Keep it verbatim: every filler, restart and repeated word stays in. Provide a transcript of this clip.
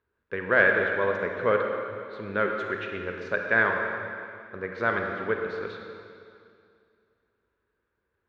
They read, as well as they could, some notes which he had set down, and examined his witnesses.